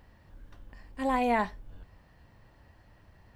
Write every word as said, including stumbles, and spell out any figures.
อะไรอ่ะ